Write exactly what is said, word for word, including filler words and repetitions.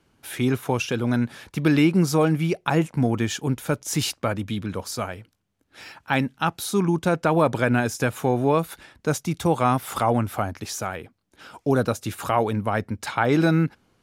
Fehlvorstellungen, die belegen sollen, wie altmodisch und verzichtbar die Bibel doch sei. Ein absoluter Dauerbrenner ist der Vorwurf, dass die Tora frauenfeindlich sei oder dass die Frau in weiten Teilen,